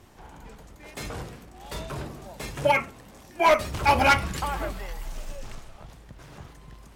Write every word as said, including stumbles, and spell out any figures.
หมดหมดเอาพลัง